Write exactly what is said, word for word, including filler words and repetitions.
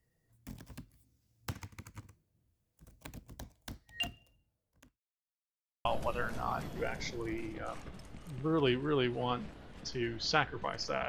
Whether or not you actually um, really, really want to sacrifice that.